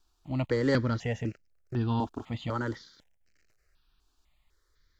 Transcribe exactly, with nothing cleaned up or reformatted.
una pelea, por así decirlo, de dos profesionales.